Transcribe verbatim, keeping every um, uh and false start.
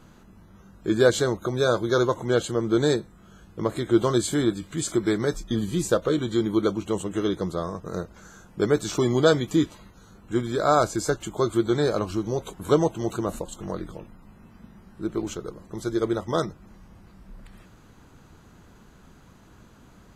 Il dit Hachem, combien, regardez voir combien Hachem m'a donné. Il a marqué que dans les cieux, il a dit, puisque Bémet, il vit ça, pas il le dit au niveau de la bouche, dans son cœur, il est comme ça. Hein. Bémet, je suis Mouna, mitit. Je lui dis, ah, c'est ça que tu crois que je vais te donner, alors je veux montre, vraiment te montrer ma force, comment elle est grande. Comme ça dit Rabbi Nachman.